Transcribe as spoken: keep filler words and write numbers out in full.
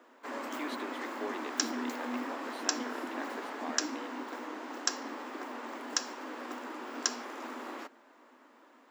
Houston's recording industry had become the center of Texas R and B.